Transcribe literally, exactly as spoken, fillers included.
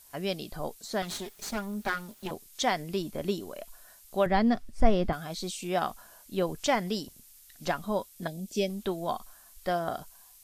法院里头算是相当有战力的立委啊。果然呢，在野党还是需要有战力，然后能监督哦的